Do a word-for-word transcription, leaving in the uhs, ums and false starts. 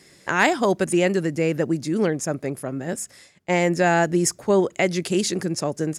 I hope at the end of the day that we do learn something from this. And uh, these, quote, education consultants